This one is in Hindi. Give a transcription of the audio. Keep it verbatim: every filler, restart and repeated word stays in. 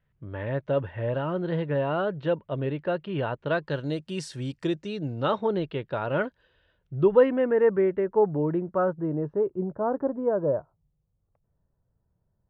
मैं तब हैरान रह गया जब अमेरिका की यात्रा करने की स्वीकृति न होने के कारण दुबई में मेरे बेटे को बोर्डिंग पास देने से इनकार कर दिया गया।